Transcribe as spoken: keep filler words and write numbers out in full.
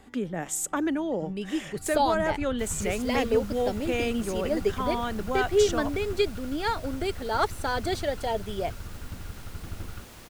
fabulous. I'm in awe. So wherever you're listening, maybe you're walking, you're in the car, in the workshop.